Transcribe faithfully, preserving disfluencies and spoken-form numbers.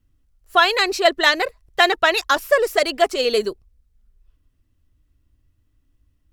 Financial planner తన పని అస్సలు సరిగ్గా చేయలేదు.